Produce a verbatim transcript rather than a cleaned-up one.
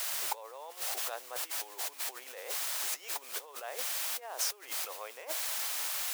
গৰম শুকান মাটিত বৰষুণ পৰিলে যি গোন্ধ ওলায় সেয়া আচৰিত নহয়নে?